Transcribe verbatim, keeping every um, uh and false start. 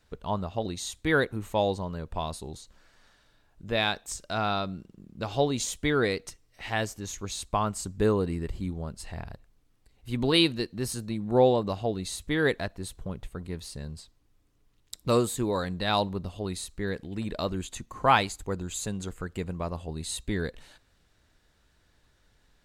but on the Holy Spirit who falls on the apostles, that um, the Holy Spirit has this responsibility that he once had. If you believe that this is the role of the Holy Spirit at this point to forgive sins, those who are endowed with the Holy Spirit lead others to Christ, where their sins are forgiven by the Holy Spirit.